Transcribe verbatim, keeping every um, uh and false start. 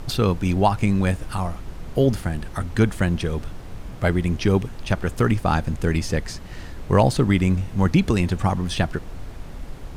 also be walking with our old friend, our good friend Job, by reading Job chapter thirty-five and thirty-six. We're also reading more deeply into Proverbs chapter